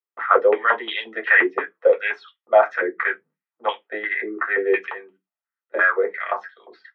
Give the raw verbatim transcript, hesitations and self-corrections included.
had already indicated that this matter could not be included in their W I C articles.